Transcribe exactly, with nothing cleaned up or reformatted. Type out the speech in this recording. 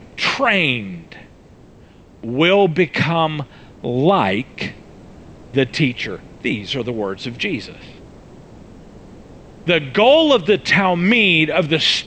trained will become like the teacher. These are the words of Jesus. The goal of the Talmud, of the